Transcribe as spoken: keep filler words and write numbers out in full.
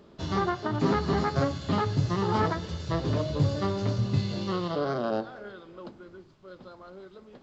I heard a note that this is the first time I heard. Let me